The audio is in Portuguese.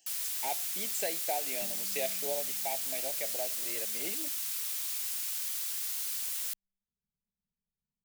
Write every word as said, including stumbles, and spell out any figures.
A pizza italiana, você achou ela de fato melhor que a brasileira mesmo?